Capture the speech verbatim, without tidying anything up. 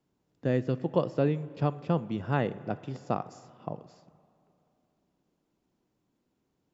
there is a food court selling Cham Cham behind Lakeisha's house